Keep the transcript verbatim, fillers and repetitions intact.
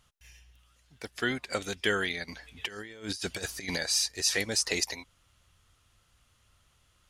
The fruit of the durian, "Dureo zibethinus", is famous tasting.